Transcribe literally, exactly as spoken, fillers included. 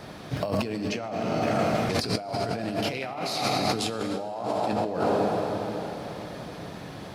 of getting the job done. It's about preventing chaos and preserving law and order.